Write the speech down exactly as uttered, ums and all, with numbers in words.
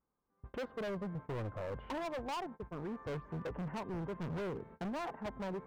Just what I was looking for in college. I have a lot of different resources that can help me in different ways, and that helped my decision.